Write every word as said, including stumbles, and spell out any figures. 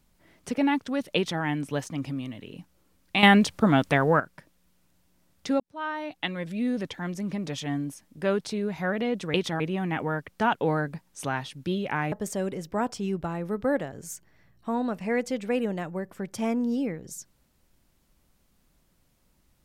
to connect with H R N's listening community and promote their work. To apply and review the terms and conditions, go to heritage radio network dot org slash B I. This episode is brought to you by Roberta's, home of Heritage Radio Network for ten years.